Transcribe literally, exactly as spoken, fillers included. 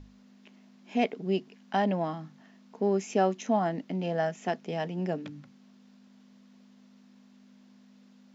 Hedwig Anuar, Koh Seow Chuan and Neila Sathyalingam.